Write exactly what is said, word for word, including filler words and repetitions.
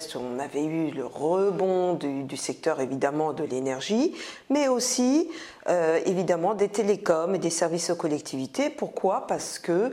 On avait eu le rebond du, du secteur évidemment de l'énergie, mais aussi euh, évidemment des télécoms et des services aux collectivités. Pourquoi ? Parce que